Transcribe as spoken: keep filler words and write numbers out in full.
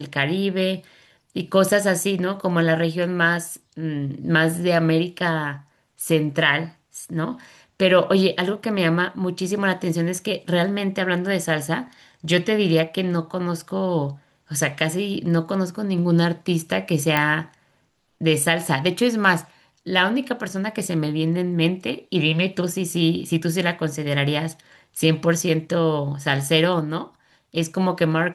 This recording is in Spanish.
el Caribe y cosas así, ¿no? Como la región más, mm, más de América Central, ¿no? Pero oye, algo que me llama muchísimo la atención es que realmente hablando de salsa, yo te diría que no conozco, o sea, casi no conozco ningún artista que sea de salsa. De hecho, es más, la única persona que se me viene en mente, y dime tú si, si, si tú sí la considerarías cien por ciento salsero o no, es como que Mark